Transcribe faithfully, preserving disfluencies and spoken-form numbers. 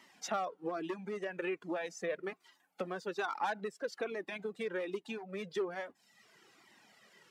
अच्छा वॉल्यूम भी जनरेट हुआ इस शेयर में, तो मैं सोचा आज डिस्कस कर लेते हैं, क्योंकि रैली की उम्मीद जो है